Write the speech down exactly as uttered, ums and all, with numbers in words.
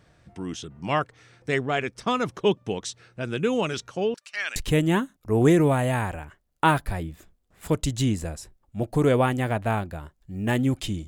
Bruce and Mark, they write a ton of cookbooks, and the new one is Cold Canning. Kenya, Rowero Ayara, Archive, forty Jesus, Mukuru wa Nyagathanga, Nanyuki.